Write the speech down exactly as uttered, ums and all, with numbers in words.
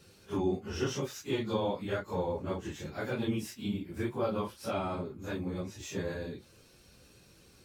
Rzeszowskiego jako nauczyciel akademicki, wykładowca zajmujący się